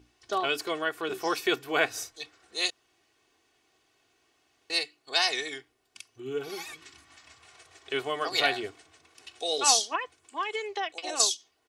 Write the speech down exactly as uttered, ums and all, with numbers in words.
Stop. I was going right for the force field west. Yeah. Yeah. Wow. There's one right oh, beside yeah. you. Balls. Oh, what? Why didn't that kill?